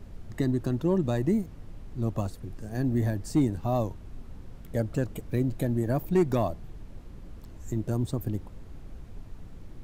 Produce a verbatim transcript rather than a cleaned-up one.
It can be controlled by the low pass filter, and we had seen how capture range can be roughly got in terms of an equation.